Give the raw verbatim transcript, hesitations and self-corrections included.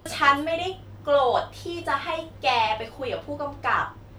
ฉันไม่ได้โกรธที่จะให้แกไปคุยกับผู้กำกับ